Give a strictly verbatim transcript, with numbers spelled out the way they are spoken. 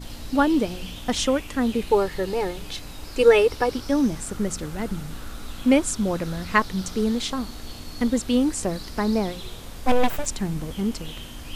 One day, a short time before her marriage, delayed by the illness of Mister Redmond, Miss Mortimer happened to be in the shop, and was being served by Mary when Missus Turnbull entered.